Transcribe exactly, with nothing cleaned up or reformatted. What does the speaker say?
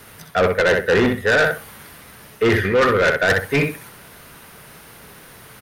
el caracteritza és l'ordre tàctic